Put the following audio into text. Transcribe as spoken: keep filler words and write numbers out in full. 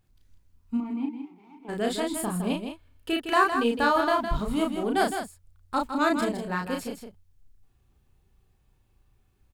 પ્રદર્શન સામે કેટલાક નેતાઓના ભવ્ય બોનસ અપમાનજનક લાગે છે.